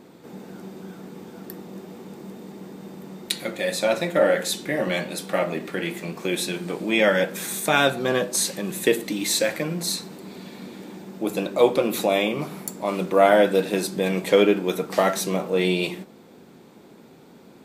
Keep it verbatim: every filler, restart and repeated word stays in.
Okay, so I think our experiment is probably pretty conclusive, but we are at five minutes and fifty seconds with an open flame on the briar that has been coated with approximately